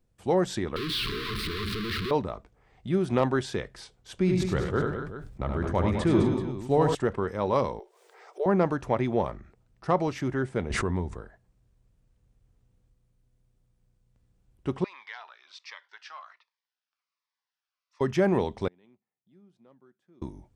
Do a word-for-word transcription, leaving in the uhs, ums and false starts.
Floor sealers, build-up. Use number six, speed stripper, number twenty-two, floor stripper L O, or number twenty-one, troubleshooter finish remover. To clean galleys, check the chart. For general cleaning, use number two,